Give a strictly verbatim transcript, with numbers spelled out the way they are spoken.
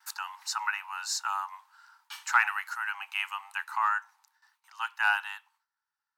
Somebody was um, trying to recruit him and gave him their card. He looked at it,